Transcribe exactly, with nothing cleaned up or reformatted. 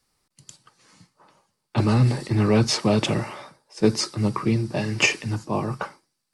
A man in a red sweater sits on a green bench in a park.